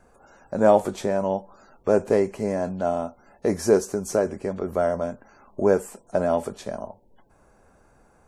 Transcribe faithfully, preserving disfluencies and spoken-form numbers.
an alpha channel, but they can uh, exist inside the GIMP environment with an alpha channel.